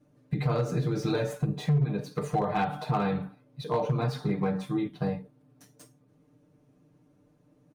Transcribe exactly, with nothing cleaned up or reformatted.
Because it was less than two minutes before half-time, it automatically went to replay.